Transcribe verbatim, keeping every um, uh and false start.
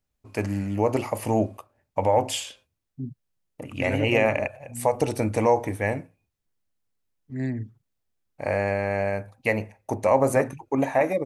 كنت الواد الحفروك، ما بقعدش. يعني جامد أوي. هي فترة انطلاقي، فاهم. امم. آه يعني كنت اه طب. بذاكر كل حاجة.